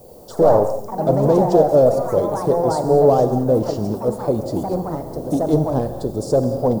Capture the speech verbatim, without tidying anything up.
twelve. A major earthquake hit the small island nation of Haiti. The impact of the seven point